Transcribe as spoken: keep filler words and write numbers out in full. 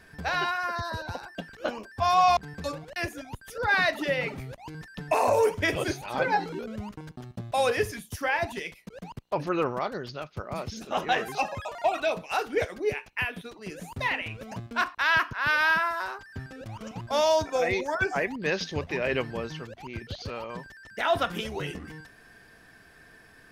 Ah! Oh, this is tragic. Oh, this no, is tragic. Oh, this is tragic. Oh, for the runners, not for us. The oh, oh no, for us, we are we are absolutely ecstatic. Oh, the I, worst. I missed what the item was from Peach, so that was a P-wing.